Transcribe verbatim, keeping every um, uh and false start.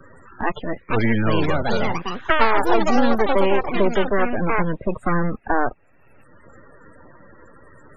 accurate. What do you know about that? Uh, I do know that they, they did grow up on a pig farm uh,